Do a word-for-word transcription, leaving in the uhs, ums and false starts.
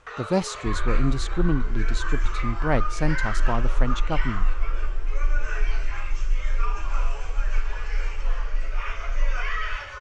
The vestries were indiscriminately distributing bread sent us by the French government.